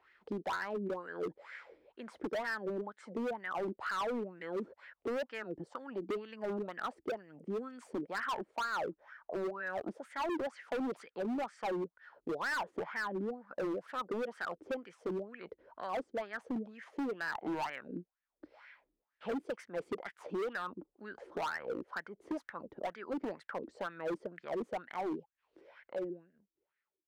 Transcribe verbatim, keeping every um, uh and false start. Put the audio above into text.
dig inspirerende og motiverende og empowerende med, både gennem personlige delinger, men også gennem viden, som jeg har erfaret. Og, øh, og så særligt det selvfølgelig til emner, som rører sig her nu, øh, for at gøre det så autentisk som muligt, og også hvad jeg så lige føler øh, hensigtsmæssigt at tale om ud fra, øh, fra det tidspunkt og det udgangspunkt, som, øh, som vi alle sammen er i. Øh,